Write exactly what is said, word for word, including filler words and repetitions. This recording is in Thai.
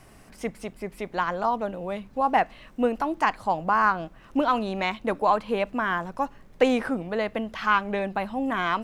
สิบสิบสิบสิบล้านรอบแล้วนะเว้ยว่าแบบมึงต้องจัดของบ้างมึงเอางี้ไหมเดี๋ยวกูเอาเทปมาแล้วก็ตีขึงไปเลยเป็นทางเดินไปห้องน้